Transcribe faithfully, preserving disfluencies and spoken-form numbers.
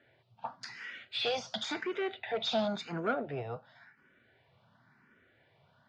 She's attributed her change in worldview